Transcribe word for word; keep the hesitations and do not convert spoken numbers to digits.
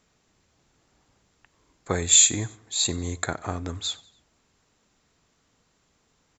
поищи семейка адамс